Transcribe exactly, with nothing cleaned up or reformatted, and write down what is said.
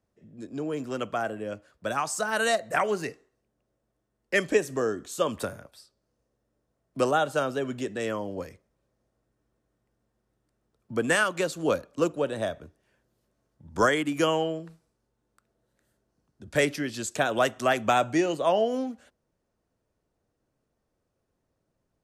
New England up out of there. But outside of that, that was it. In Pittsburgh, sometimes. But a lot of times they would get their own way. But now, guess what? Look what happened. Brady gone. The Patriots just kind of like, like by Bill's own